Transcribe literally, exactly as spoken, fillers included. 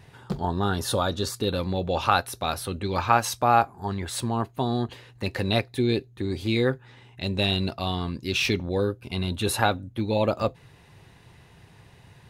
online. So I just did a mobile hotspot. So do a hotspot on your smartphone, then connect to it through here, and then um, it should work. And then just have do all the up.